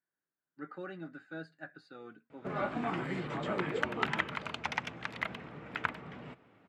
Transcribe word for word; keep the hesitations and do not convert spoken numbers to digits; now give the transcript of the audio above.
Recording of the first episode of...